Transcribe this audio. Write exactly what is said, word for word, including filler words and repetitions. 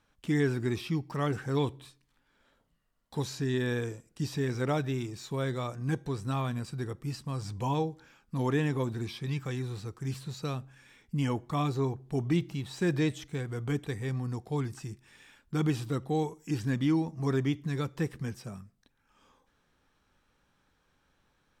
kjer je zagrešil kralj Herod, ko se je, ki se je zaradi svojega nepoznavanja Svetega pisma zbal novorejenega odrešenika Jezusa Kristusa in je ukazal pobiti vse dečke v Betlehemu in okolici, da bi se tako iznebil morebitnega tekmeca.